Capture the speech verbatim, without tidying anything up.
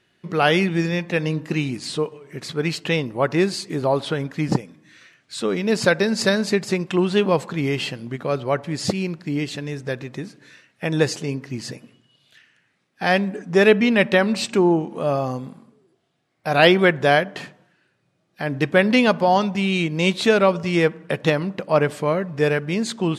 implies within it an increase. So it's very strange. What is, is also increasing. So in a certain sense, it's inclusive of creation, because what we see in creation is that it is endlessly increasing. And there have been attempts to um, arrive at that, and depending upon the nature of the attempt or effort, there have been schools